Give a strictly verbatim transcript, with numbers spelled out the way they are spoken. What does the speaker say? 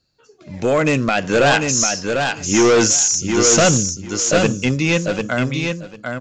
Born in Madras, Born in Madras. he was he the was son, the son of an Indian, of an Indian